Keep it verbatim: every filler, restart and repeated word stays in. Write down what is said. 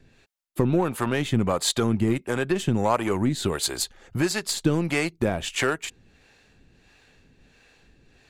For more information about Stonegate and additional audio resources, visit stonegate dash church